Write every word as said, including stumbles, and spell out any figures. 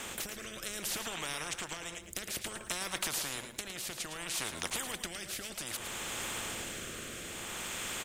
criminal and civil matters, providing expert advocacy in any situation. Here with Dwight Schulte.